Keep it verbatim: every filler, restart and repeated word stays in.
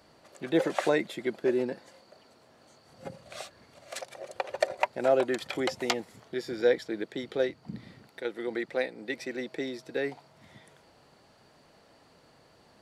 The different plates you can put in it. And all they do is twist in. This is actually the pea plate because we're going to be planting Dixie Lee peas today.